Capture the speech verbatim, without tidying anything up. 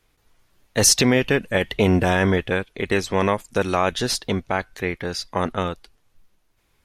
Estimated at in diameter, it is one of the largest impact craters on Earth.